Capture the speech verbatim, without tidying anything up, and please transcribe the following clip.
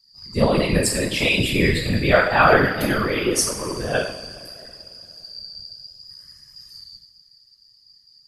The only thing that's going to change here is going to be our outer and inner radius a little bit.